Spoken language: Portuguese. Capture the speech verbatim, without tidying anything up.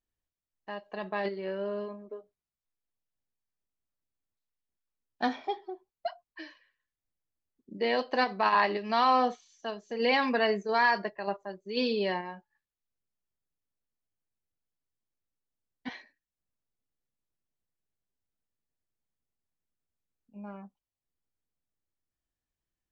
Tá trabalhando. Deu trabalho. Nossa, você lembra a zoada que ela fazia? Não.